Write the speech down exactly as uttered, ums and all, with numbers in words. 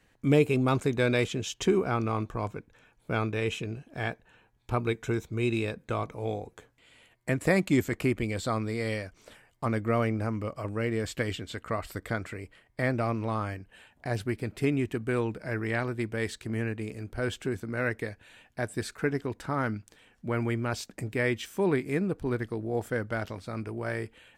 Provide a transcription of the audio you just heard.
making monthly donations to our nonprofit foundation at public truth media dot org. And thank you for keeping us on the air on a growing number of radio stations across the country and online as we continue to build a reality-based community in post-truth America at this critical time when we must engage fully in the political warfare battles underway